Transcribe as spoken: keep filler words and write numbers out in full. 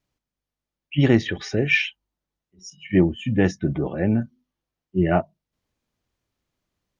Piré-sur-Seiche est située au sud-est de Rennes et à